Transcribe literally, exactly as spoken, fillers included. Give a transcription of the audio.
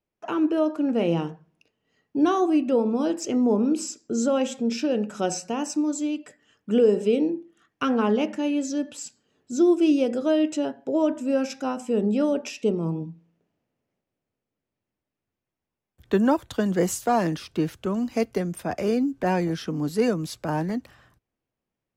am Birkenwehr. Nau wie damals im Mums seuchten schön Christasmusik, Glöwin, anger Leckerjesüps, sowie gegrillte Brotwürschka für'n Jodstimmung. Die Nordrhein-Westfalen-Stiftung hat dem Verein Bergische Museumsbahnen